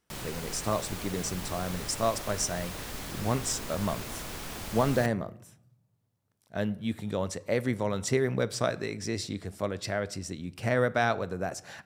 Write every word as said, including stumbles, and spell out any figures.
thing, and it starts with giving some time, and it starts by saying once a month, one day a month. And you can go onto every volunteering website that exists. You can follow charities that you care about, whether that's